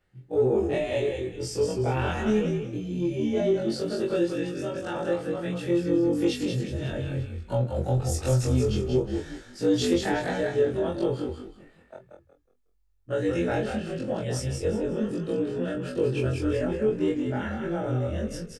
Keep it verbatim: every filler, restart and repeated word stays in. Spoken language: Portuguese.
Pô, é, eu sou no Barney e aí começou a fazer coisas da televisão e tal, daí finalmente fez o fez filmes, né? Aí com, com, com, conseguiu, tipo, solidificar a carreira como ator. Mas ele tem vários filmes muito bons, assim, eu não lembro todos, não lembro de todos, mas eu lembro dele, Barney, La La Land,